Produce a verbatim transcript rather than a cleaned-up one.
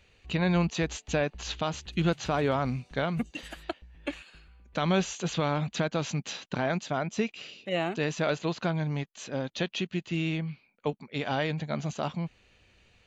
Wir kennen uns jetzt seit fast über zwei Jahren. Gell? Damals, das war zweitausenddreiundzwanzig, ja. Da ist ja alles losgegangen mit äh, ChatGPT, OpenAI und den ganzen Sachen.